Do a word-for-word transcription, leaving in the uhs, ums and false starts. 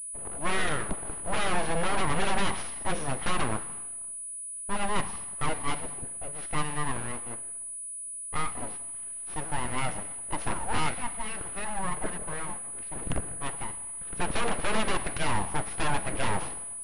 Where? Where is the motive? Look at this. This is incredible. Look at this. I, I, I just got another one right here. That is simply amazing. It's a whole campaign for getting more equity for you. Okay. So tell me, what do you do with the gals? Let's start with the gals.